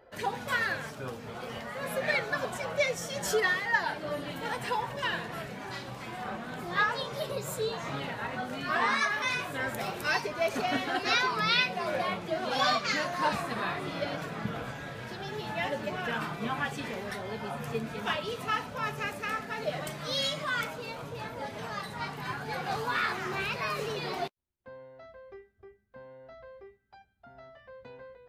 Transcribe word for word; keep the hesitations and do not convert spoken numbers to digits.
头发，它是被弄静电吸起来了，我的头发，我要静电吸。好了，好，姐姐先。来，我要姐姐。customer。新明体，你要几号？你要画气球的，我的笔是尖尖。百一叉画叉叉，快点。一画圈圈，我就画叉叉叉。哇，来了你。